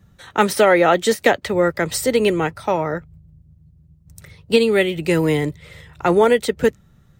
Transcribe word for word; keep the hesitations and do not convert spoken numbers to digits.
I'm sorry, y'all. I just got to work. I'm sitting in my car, getting ready to go in. I wanted to put